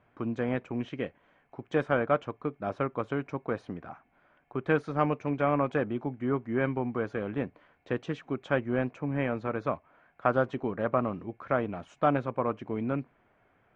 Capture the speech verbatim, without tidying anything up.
분쟁의 종식에 국제사회가 적극 나설 것을 촉구했습니다. 구테르스 사무총장은 어제 미국 뉴욕 유엔 본부에서 열린 제칠십구 차 유엔 총회 연설에서 가자지구, 레바논, 우크라이나, 수단에서 벌어지고 있는